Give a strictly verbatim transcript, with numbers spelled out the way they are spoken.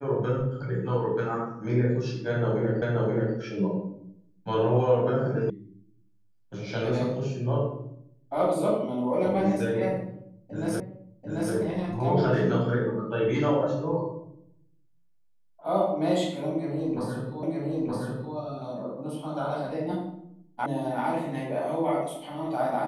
ربنا خلقنا وربنا عارف مين هيخش الجنة ومين ومين هيخش النار. ما هو ربنا خلقنا مش عشان الناس ماشي. هتخش النار. اه بالظبط، ما انا بقول لك طب بقى الناس اللي ازاي؟ هي الناس ازاي؟ الناس ازاي؟ اللي هي هو هتكمل خلقنا في وخلقنا طيبين واشرار. اه ماشي، كلام جميل، بس معايا. هو جميل بس معايا. هو ربنا سبحانه وتعالى خلقنا، عارف ان هيبقى هو سبحانه وتعالى